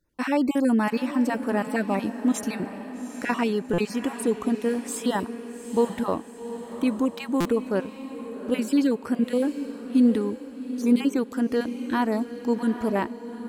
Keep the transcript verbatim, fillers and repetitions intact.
गाहाय धोरोमारि हानजाफोरा जाबाय मुस्लिम, गाहायै ब्रैजिद' जौखोन्दो शिया, बौद्ध, तिब्बती बौद्धफोर, ब्रैजि जौखोन्दो हिन्दु, जिनै जौखोन्दो आरो गुबुनफोरा।